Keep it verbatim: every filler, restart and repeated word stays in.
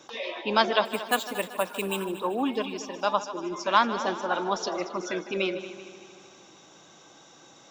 Rimasero a fissarsi per qualche minuto. Uldor li osservava scodinzolando senza dar mostra di acconsentiment